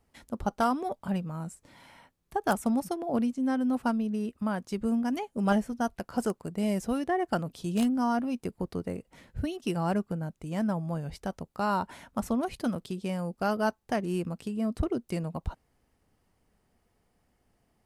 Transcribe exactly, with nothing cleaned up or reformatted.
のパターンもあります。ただそもそもオリジナルのファミリー、まあ自分がね、生まれ育った家族で、そういう誰かの機嫌が悪いということで、雰囲気が悪くなって嫌な思いをしたとか、まあその人の機嫌を伺ったり、まあ機嫌を取るっていうのがパ